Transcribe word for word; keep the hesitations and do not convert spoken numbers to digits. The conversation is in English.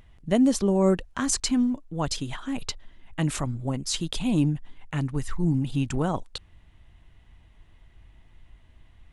Then this lord asked him what he hight, and from whence he came, and with whom he dwelt.